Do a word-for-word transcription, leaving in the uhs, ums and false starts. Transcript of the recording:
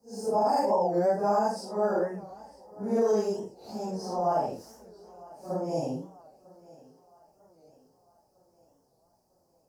This is the Bible where God's Word really came to life for me.